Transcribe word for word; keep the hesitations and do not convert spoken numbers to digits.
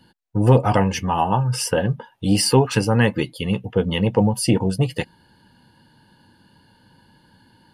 V aranžmá se jsou řezané květiny upevněny pomocí různých technik.